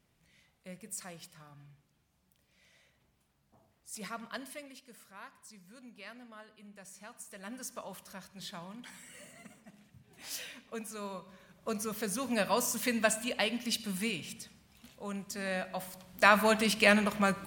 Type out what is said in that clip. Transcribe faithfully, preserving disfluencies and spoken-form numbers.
äh, gezeigt haben. Sie haben anfänglich gefragt, Sie würden gerne mal in das Herz der Landesbeauftragten schauen und, so, und so versuchen herauszufinden, was die eigentlich bewegt. Und äh, auf, da wollte ich gerne noch mal